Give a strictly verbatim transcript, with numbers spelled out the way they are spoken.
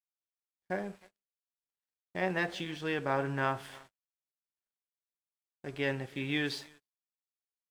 Okay. And that's usually about enough. Again, if you use